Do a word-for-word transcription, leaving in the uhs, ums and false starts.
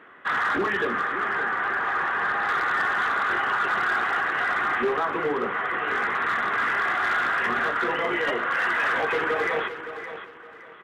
William. Leonardo Moura. Marcelo Gabriel. Alberto Gabriel.